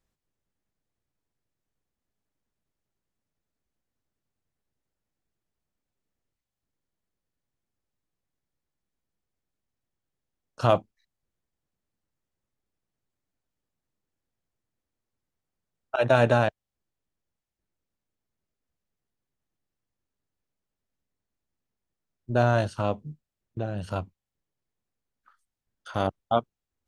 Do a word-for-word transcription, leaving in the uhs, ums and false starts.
ครับได้ได้ได้ได้ครับได้ครับครับ